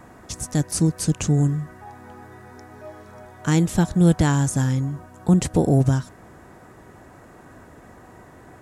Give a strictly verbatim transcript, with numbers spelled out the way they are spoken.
nichts dazu zu tun. Einfach nur da sein und beobachten.